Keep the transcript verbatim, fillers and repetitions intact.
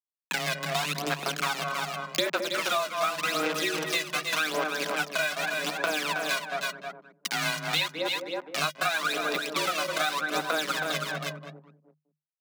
Настраивай текстуру, настраивай, настраивай.